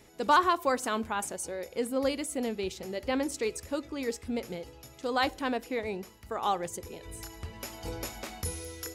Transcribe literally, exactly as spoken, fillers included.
The Baja four sound processor is the latest innovation that demonstrates Cochlear's commitment to a lifetime of hearing for all recipients.